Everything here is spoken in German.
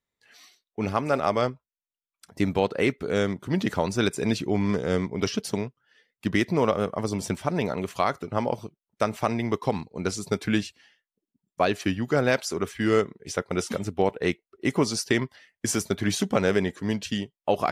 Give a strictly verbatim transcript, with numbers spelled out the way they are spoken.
und haben dann aber den Bored Ape ähm, Community Council letztendlich um ähm, Unterstützung gebeten oder einfach so ein bisschen Funding angefragt und haben auch dann Funding bekommen. Und das ist natürlich, weil für Yuga Labs oder für, ich sag mal, das ganze Bored Ape Ökosystem ist es natürlich super, ne, wenn die Community auch